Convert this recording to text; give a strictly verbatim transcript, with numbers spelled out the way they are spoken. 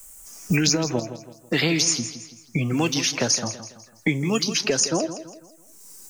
Nous avons réussi une modification. Une modification